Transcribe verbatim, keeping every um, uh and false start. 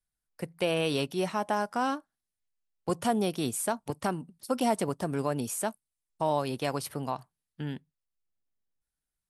그때 얘기하다가 못한 얘기 있어? 못한, 소개하지 못한 물건이 있어? 더 얘기하고 싶은 거. 음,